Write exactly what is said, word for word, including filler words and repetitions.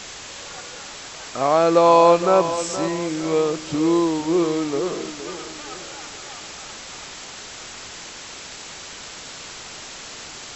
على نفسي وأتوب إليك